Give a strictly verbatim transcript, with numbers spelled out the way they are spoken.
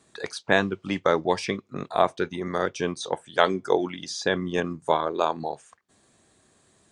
expandably by Washington after the emergence of young goalie Semyon Varlamov.